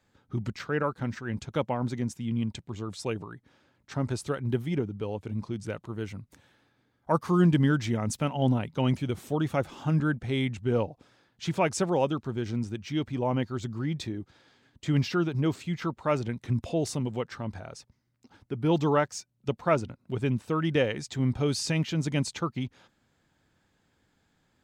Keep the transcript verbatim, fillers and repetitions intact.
who betrayed our country and took up arms against the Union to preserve slavery. Trump has threatened to veto the bill if it includes that provision. Our Karun Demirjian spent all night going through the forty-five hundred page bill. She flagged several other provisions that G O P lawmakers agreed to to ensure that no future president can pull some of what Trump has. The bill directs the president, within thirty days, to impose sanctions against Turkey